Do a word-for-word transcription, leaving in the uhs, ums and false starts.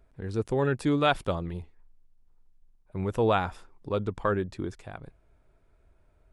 There's a thorn or two left on me." And with a laugh, Blood departed to his cabin.